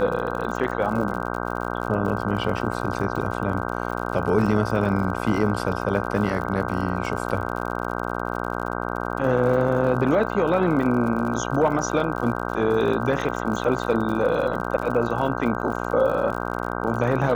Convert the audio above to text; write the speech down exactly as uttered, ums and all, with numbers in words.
الفكره عموما. خلاص ماشي، اشوف سلسلة الافلام. طب قول لي مثلا في ايه مسلسلات تانية اجنبي شفتها؟ آه، دلوقتي والله من اسبوع مثلا كنت آه، داخل في مسلسل آه، بتاع ذا هانتنج اوف اوف ذا هيل